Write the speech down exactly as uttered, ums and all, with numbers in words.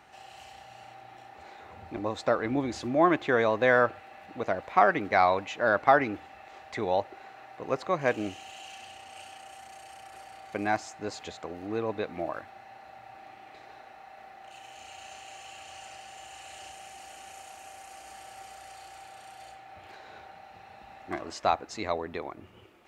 And we'll start removing some more material there with our parting gouge, or our parting tool. But let's go ahead and finesse this just a little bit more. All right, let's stop it, see how we're doing.